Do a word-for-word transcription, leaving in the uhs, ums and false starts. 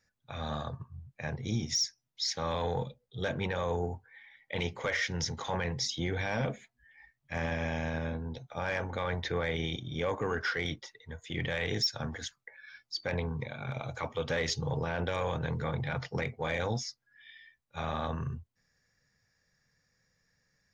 um, and ease. So let me know any questions and comments you have. And I am going to a yoga retreat in a few days. I'm just spending uh, a couple of days in Orlando and then going down to Lake Wales. Um,